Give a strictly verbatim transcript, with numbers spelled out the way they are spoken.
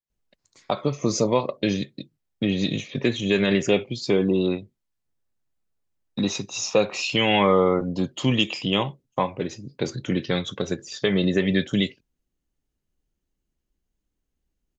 Après, faut savoir, j- j- peut-être que j'analyserai plus euh, les, les satisfactions euh, de tous les clients. Enfin, pas les satis- parce que tous les clients ne sont pas satisfaits, mais les avis de tous les clients.